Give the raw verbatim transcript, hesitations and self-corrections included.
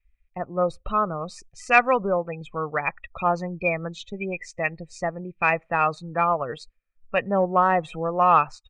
At Los Panos, several buildings were wrecked, causing damage to the extent of seventy-five thousand dollars, but no lives were lost.